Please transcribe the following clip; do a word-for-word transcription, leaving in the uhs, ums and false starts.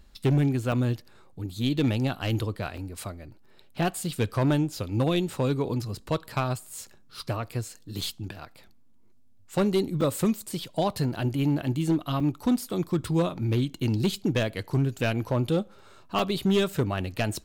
Stimmen gesammelt und jede Menge Eindrücke eingefangen. Herzlich willkommen zur neuen Folge unseres Podcasts Starkes Lichtenberg. Von den über fünfzig Orten, an denen an diesem Abend Kunst und Kultur Made in Lichtenberg erkundet werden konnte, habe ich mir für meine ganz